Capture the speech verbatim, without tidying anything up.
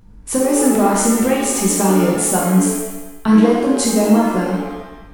So Ysambras embraced his valiant sons, and led them to their mother.